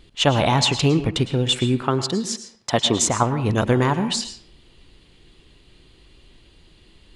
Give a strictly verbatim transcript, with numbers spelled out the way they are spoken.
Shall I ascertain particulars for you, Constance, touching salary and other matters?